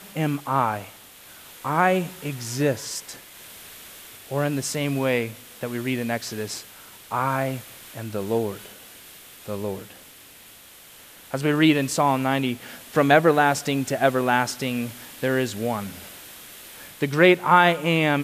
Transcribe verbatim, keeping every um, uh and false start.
am I. I exist. Or in the same way that we read in Exodus, I am the Lord, the Lord. As we read in Psalm ninety, from everlasting to everlasting, there is one. The great I am